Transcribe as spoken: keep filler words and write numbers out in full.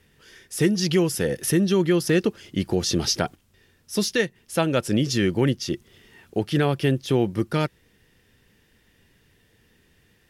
戦時行政、戦場行政へと移行しました。そしてさんがつにじゅうごにち、沖縄県庁部下